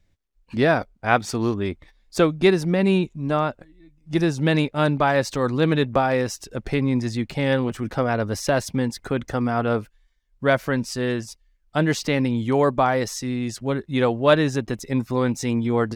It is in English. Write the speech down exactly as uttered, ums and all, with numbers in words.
Yeah, absolutely. So get as many not get as many unbiased or limited biased opinions as you can, which would come out of assessments, could come out of references, understanding your biases. What you know, what is it that's influencing your